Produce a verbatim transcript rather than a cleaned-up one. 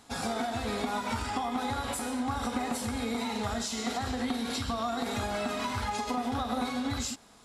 Hayatım mahvetli, aşı emri kifayet.